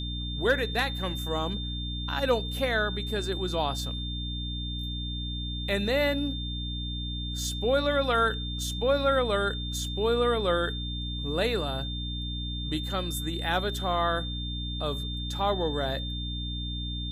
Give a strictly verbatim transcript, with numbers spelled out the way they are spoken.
Where did that come from? I don't care because it was awesome. And then, spoiler alert, spoiler alert, spoiler alert, Layla becomes the avatar of Taweret